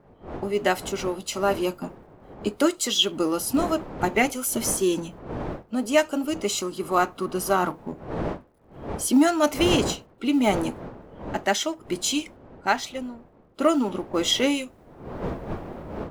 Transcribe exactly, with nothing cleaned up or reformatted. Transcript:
увидав чужого человека, и тотчас же было снова попятился в сени, но дьякон вытащил его оттуда за руку. Семен Матвеевич, племянник, отошел к печи, кашлянул, тронул рукой шею.